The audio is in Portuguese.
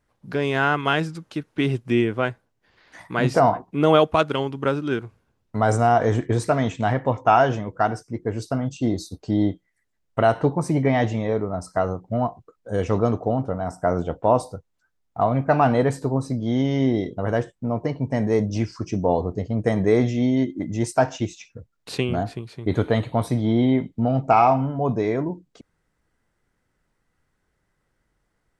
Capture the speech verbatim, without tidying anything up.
ganhar mais do que perder, vai. Mas Então, não é o padrão do brasileiro. mas na, é ju- justamente na reportagem o cara explica justamente isso, que para tu conseguir ganhar dinheiro nas casas com, a- eh, jogando contra, né, as casas de aposta, a única maneira é se tu conseguir, na verdade, tu não tem que entender de futebol, tu tem que entender de, de estatística, Sim, né? sim, sim. E tu tem que conseguir montar um modelo